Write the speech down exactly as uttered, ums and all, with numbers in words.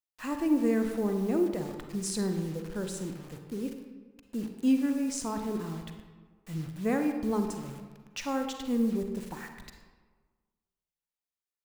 Having therefore no doubt concerning the person of the thief, he eagerly sought him out, and very bluntly charged him with the fact.